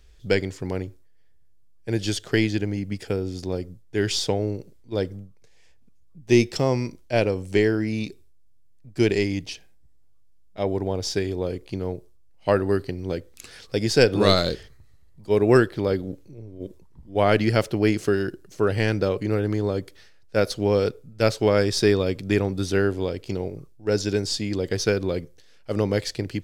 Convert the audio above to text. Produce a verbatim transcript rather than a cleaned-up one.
begging for money. And it's just crazy to me because, like, they're so, like, they come at a very good age. I would want to say, like, you know, hard working, like, like you said, like, right. Go to work. Like, w- why do you have to wait for, for a handout? You know what I mean? Like, that's what, that's why I say, like, they don't deserve, like, you know, residency. Like I said, like, I have no Mexican people